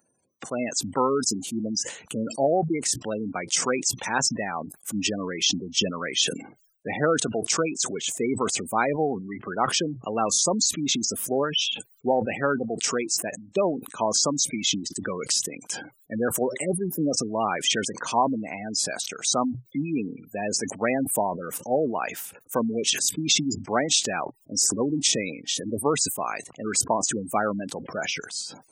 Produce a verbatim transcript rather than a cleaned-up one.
plants, birds, and humans can all be explained by traits passed down from generation to generation. The heritable traits which favor survival and reproduction allow some species to flourish, while the heritable traits that don't cause some species to go extinct. And therefore, everything that's alive shares a common ancestor, some being that is the grandfather of all life, from which species branched out and slowly changed and diversified in response to environmental pressures.